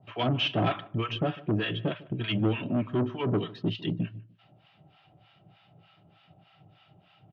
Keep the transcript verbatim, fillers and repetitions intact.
Autoren Staat, Wirtschaft, Gesellschaft, Religion und Kultur berücksichtigen.